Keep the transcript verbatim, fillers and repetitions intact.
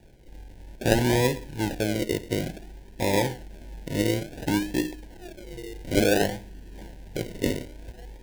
Primary implementation of A M C.